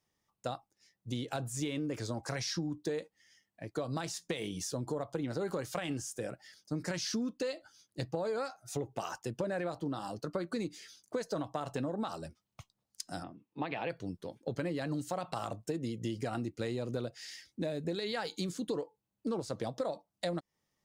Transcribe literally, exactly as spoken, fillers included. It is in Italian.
di aziende che sono cresciute, ecco, MySpace, ancora prima, te lo ricordi, Friendster, sono cresciute e poi eh, floppate, poi ne è arrivato un altro, poi, quindi questa è una parte normale. Uh, magari appunto OpenAI non farà parte di, di grandi player del, eh, dell'A I in futuro, non lo sappiamo, però è una